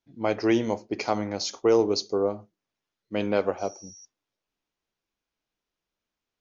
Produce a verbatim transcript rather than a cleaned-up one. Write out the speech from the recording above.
My dream of becoming a Squirrel Whisperer may never happen.